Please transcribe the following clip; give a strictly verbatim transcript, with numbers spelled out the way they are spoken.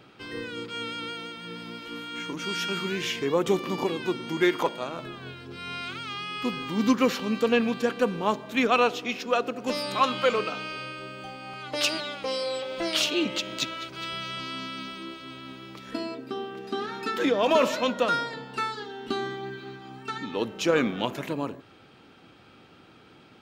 শ্বশুর শাশুড়ির সেবা যত্ন করা তো দূরের কথা, তো দু দুটো সন্তানের মধ্যে একটা মাতৃহারা শিশু এতটুকু স্থান পেল না। তুই আমার সন্তান, লজ্জায় মাথাটা আমার